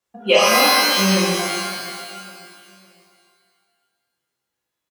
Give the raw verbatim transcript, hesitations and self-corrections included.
Hấp dẫn á. Ừm.